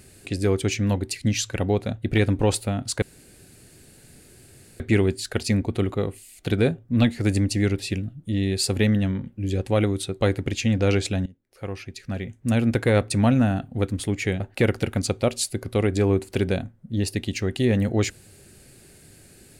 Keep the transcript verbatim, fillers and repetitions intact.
сделать очень много технической работы и при этом просто скопировать картинку только в три дэ, многих это демотивирует сильно. И со временем люди отваливаются по этой причине, даже если они хорошие технари. Наверное, такая оптимальная в этом случае character concept артисты, которые делают в три дэ. Есть такие чуваки, они очень